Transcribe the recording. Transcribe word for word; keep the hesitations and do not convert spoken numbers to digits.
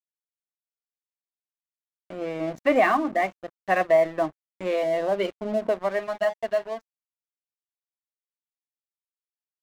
E speriamo, dai, sarà bello. E vabbè, comunque vorremmo andarci ad agosto.